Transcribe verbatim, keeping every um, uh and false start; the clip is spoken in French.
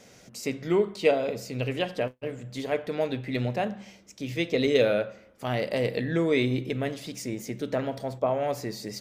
C'est de l'eau qui a, c'est une rivière qui arrive directement depuis les montagnes, ce qui fait qu'elle est, euh, enfin, elle- l'eau est, est magnifique, c'est c'est totalement transparent, c'est c'est